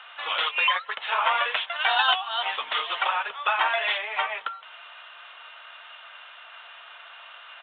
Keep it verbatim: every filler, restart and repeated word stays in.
Some girls they act retarded. Some girls are body body.